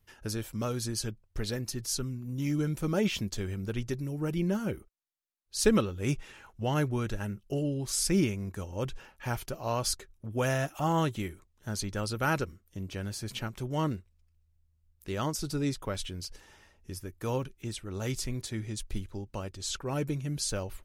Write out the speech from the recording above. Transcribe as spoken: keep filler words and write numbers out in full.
as if Moses had presented some new information to him that he didn't already know. Similarly, why would an all-seeing God have to ask, "Where are you?" as he does of Adam in Genesis chapter one? The answer to these questions is that God is relating to his people by describing himself